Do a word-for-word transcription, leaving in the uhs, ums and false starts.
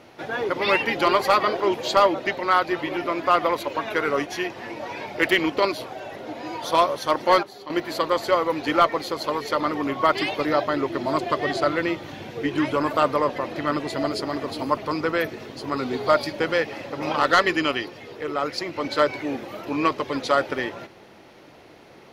एवं ये जनसाधारण उत्साह उद्दीपना आज विजु जनता दल सपक्ष रही। ये नूतन सरपंच समिति सदस्य एवं जिला परिषद सदस्य मानक निर्वाचित करने लोके मनस्थ कर सारे। विजु जनता दल प्रार्थी मानक से समर्थन देवे से निर्वाचित हेबे एवं आगामी दिन में लालसिंह पंचायत को उन्नत पंचायत रे